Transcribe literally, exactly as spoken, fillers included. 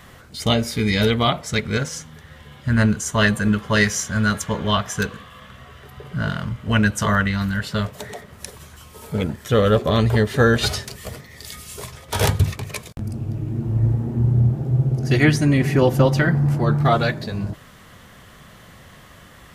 slides through the other box like this, and then it slides into place, and that's what locks it um, when it's already on there. So I'm going to throw it up on here first. So here's the new fuel filter, Ford product, and